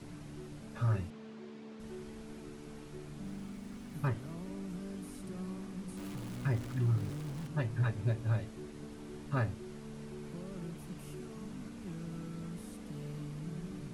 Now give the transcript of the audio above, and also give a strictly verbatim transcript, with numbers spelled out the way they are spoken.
はいはいはい、あります。はいはいはいはいはい。